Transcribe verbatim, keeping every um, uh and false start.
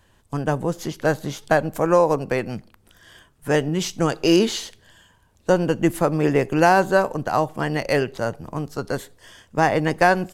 Und da wusste ich, dass ich dann verloren bin. Wenn nicht nur ich, sondern die Familie Glaser und auch meine Eltern. Und so, das war eine ganz